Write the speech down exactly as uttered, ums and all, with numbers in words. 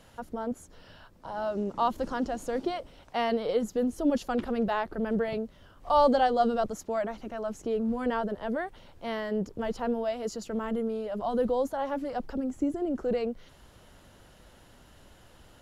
half months um, off the contest circuit, and it's been so much fun coming back, remembering all that I love about the sport, and I think I love skiing more now than ever, and my time away has just reminded me of all the goals that I have for the upcoming season, including